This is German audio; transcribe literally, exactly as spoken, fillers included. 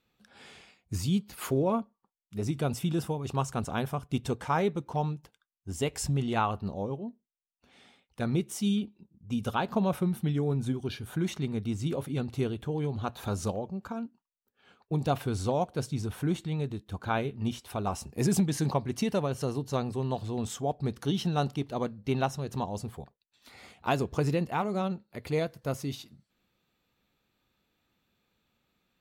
sieht vor, der sieht ganz vieles vor, aber ich mache es ganz einfach, die Türkei bekommt sechs Milliarden Euro, damit sie die drei Komma fünf Millionen syrische Flüchtlinge, die sie auf ihrem Territorium hat, versorgen kann und dafür sorgt, dass diese Flüchtlinge die Türkei nicht verlassen. Es ist ein bisschen komplizierter, weil es da sozusagen so noch so einen Swap mit Griechenland gibt, aber den lassen wir jetzt mal außen vor. Also, Präsident Erdogan erklärt, dass sich